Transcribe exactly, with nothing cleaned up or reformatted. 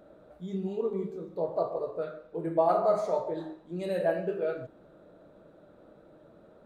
ഈ നൂറ് മീറ്റർ തൊട്ടപ്പുറത്ത് ഒരു ബാർബർ ഷോപ്പിൽ ഇങ്ങനെ രണ്ടു പേർ